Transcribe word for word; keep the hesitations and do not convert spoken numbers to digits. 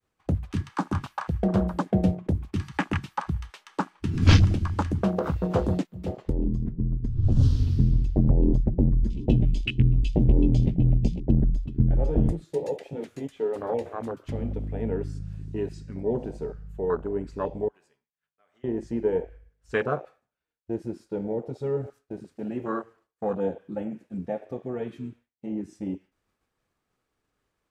Another useful optional feature on all hammered jointer planers is a mortiser for doing slot mortising. Now here you see the setup. This is the mortiser, this is the lever for the length and depth operation. Here you see